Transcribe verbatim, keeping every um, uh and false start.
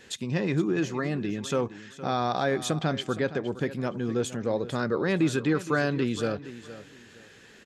asking, hey, who is Randy? And so uh, I sometimes forget that we're picking up new listeners all the time, but Randy's a dear friend. He's a